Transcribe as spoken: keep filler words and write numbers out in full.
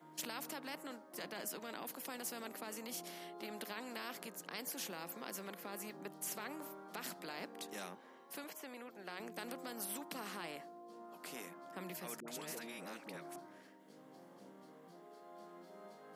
Schlaftabletten und da ist irgendwann aufgefallen, dass wenn man quasi nicht dem Drang nachgeht, einzuschlafen, also wenn man quasi mit Zwang wach bleibt, ja. fünfzehn Minuten lang, dann wird man super high. Okay. Haben die festgestellt. Aber du musst dagegen ankämpfen.